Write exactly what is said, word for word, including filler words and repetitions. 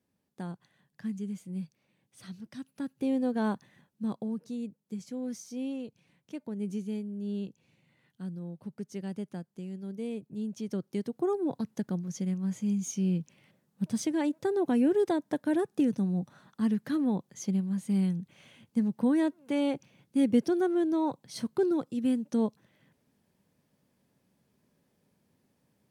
た感じですね。寒かったっていうのが、まあ、大きいでしょうし、結構ね事前にあの告知が出たっていうので認知度っていうところもあったかもしれませんし、私が行ったのが夜だったからっていうのもあるかもしれません。でもこうやって、ね、ベトナムの食のイベント、